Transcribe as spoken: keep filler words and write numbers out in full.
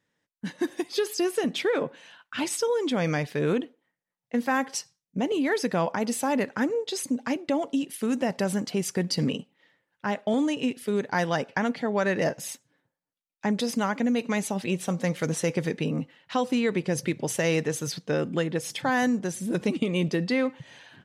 It just isn't true. I still enjoy my food. In fact, many years ago, I decided I'm just, I don't eat food that doesn't taste good to me. I only eat food I like. I don't care what it is. I'm just not going to make myself eat something for the sake of it being healthy or because people say this is the latest trend. This is the thing you need to do.